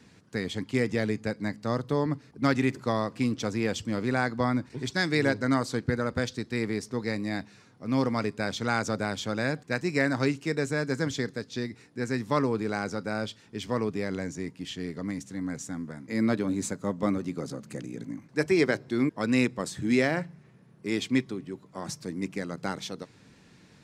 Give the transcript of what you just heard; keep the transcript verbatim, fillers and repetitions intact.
Teljesen kiegyenlítettnek tartom. Nagy ritka kincs az ilyesmi a világban, és nem véletlen az, hogy például a Pesti té vé szlogenje a normalitás lázadása lett. Tehát igen, ha így kérdezed, ez nem sértettség, de ez egy valódi lázadás és valódi ellenzékiség a mainstreammel szemben. Én nagyon hiszek abban, hogy igazat kell írni. De tévedtünk, a nép az hülye, és mi tudjuk azt, hogy mi kell a társadalom.